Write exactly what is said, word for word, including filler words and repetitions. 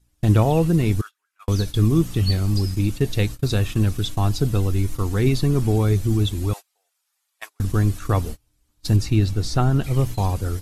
and all the neighbors would know that to move to him would be to take possession of responsibility for raising a boy who is willful and would bring trouble, since he is the son of a father